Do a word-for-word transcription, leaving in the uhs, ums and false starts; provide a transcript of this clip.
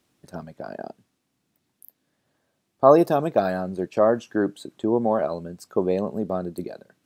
atomic ion. Polyatomic ions are charged groups of two or more elements covalently bonded together.